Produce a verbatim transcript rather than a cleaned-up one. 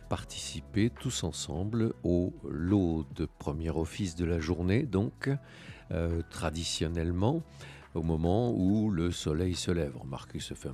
participer tous ensemble au lot de premier office de la journée, donc euh, traditionnellement au moment où le soleil se lève. Remarquez, ça fait un